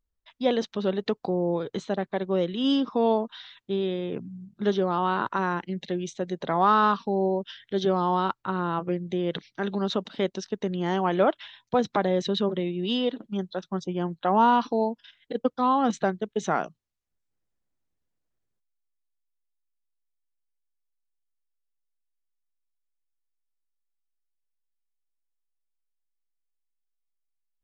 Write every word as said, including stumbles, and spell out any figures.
y al esposo le tocó estar a cargo del hijo, eh, lo llevaba a entrevistas de trabajo, lo llevaba a vender algunos objetos que tenía de valor, pues para eso sobrevivir mientras conseguía un trabajo, le tocaba bastante pesado.